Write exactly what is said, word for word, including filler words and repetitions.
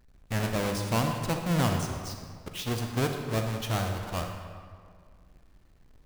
Annabelle is fun, talking nonsense, but she is a good, loving child at heart.